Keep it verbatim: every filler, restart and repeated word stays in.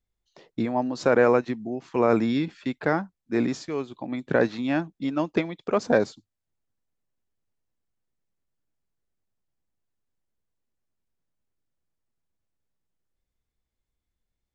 E uma mussarela de búfala ali fica delicioso como entradinha e não tem muito processo.